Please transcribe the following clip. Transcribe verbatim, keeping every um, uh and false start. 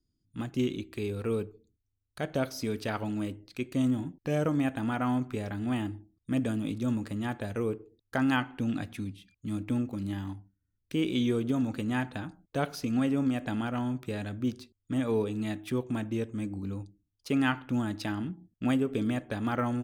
ma tye i Keyo Road. Ka taksi ocako ngwec ki kenyo tero mita maromo pyera angwen me donyo i Jomo Kenyatta Road ka ngak tung acuc nyo tung kunyango. Ki i yo Jomo Kenyatta, taksi ngweco mita maromo pyera abic me o i nget cuk madit me Gulu. Ci ngak tung acam ngweco pi mita maromo